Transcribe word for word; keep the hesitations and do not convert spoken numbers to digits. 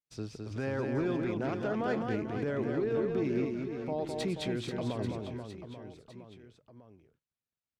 There will be, not there might be, there will be false teachers among you.